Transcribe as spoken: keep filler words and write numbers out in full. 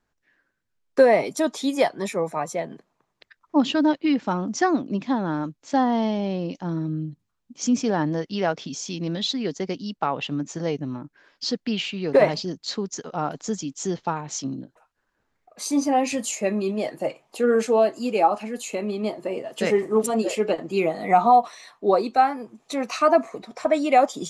对，就体检的时候发现的。哦，说到预防，这样你看啊，在嗯新西兰的医疗体系，你们是有这个医保什么之类的吗？是必须有的，还对，是出自呃自己自发性的？新西兰是全民免费，就是说医疗它是全民免费的，就对，是如果你是本地人，然后我一般就是他的普通他的医疗体